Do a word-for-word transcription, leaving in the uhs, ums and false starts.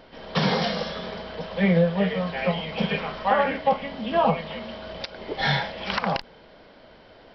Hey, there's like a... How do you fucking jump?